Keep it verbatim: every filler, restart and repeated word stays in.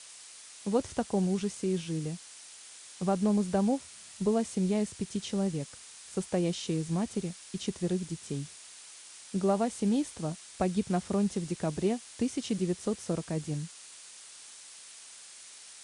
Вот в таком ужасе и жили. В одном из домов была семья из пяти человек, состоящая из матери и четверых детей. Глава семейства погиб на фронте в декабре тысяча девятьсот сорок первого.